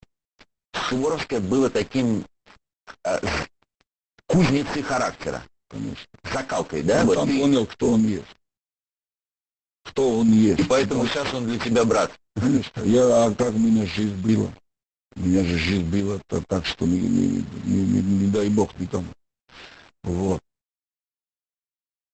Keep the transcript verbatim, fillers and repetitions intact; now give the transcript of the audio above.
Суворовское было таким э, кузницей характера, закалкой, да? Он вот там ты... понял, кто он есть. Кто он есть. И поэтому да. Сейчас он для тебя брат. Конечно. Я, а как у меня жизнь была? У меня же жизнь была так, что не, не, не, не, не дай бог никому. Вот.